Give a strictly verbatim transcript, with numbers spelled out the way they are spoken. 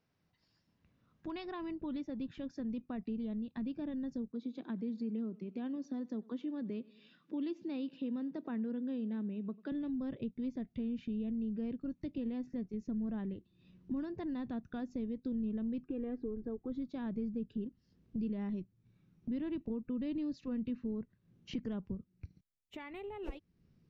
पुणे ग्रामीण पोलीस अधीक्षक संदीप पाटील यांनी अधिकाऱ्यांना चौकशीचे आदेश दिले होते. त्यानुसार चौकशीमध्ये पोलीस न्यायिक हेमंत पांडुरंग इनामे, बक्कल नंबर एकवीस अठ्ठ्याऐंशी यांनी गैरकृत्य केले असल्याचे समोर आले. म्हणून त्यांना तात्काळ सेवेतून निलंबित केले असून चौकशीचे आदेश देखील दिले आहेत. Bureau report, today news twenty four, Shikrapur. चॅनेलला लाईक